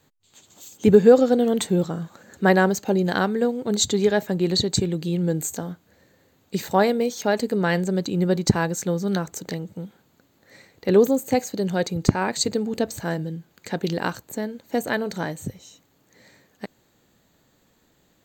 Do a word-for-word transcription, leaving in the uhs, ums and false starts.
Liebe Hörerinnen und Hörer, mein Name ist Pauline Amelung und ich studiere Evangelische Theologie in Münster. Ich freue mich, heute gemeinsam mit Ihnen über die Tageslosung nachzudenken. Der Losungstext für den heutigen Tag steht im Buch der Psalmen, Kapitel achtzehn, Vers einunddreißig.